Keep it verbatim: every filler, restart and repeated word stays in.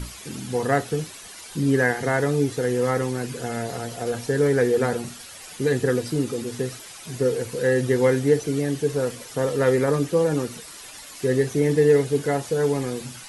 borracho, y la agarraron y se la llevaron a, a, a la selva y la violaron entre los cinco. Entonces eh, llegó al día siguiente, o sea, la violaron toda la noche, y al día siguiente llegó a su casa, bueno,